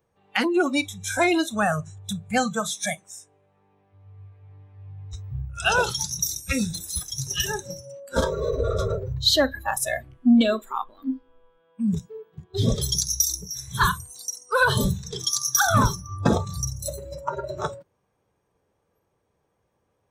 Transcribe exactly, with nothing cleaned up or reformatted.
And you'll need to train as well to build your strength. Sure, Professor. No problem.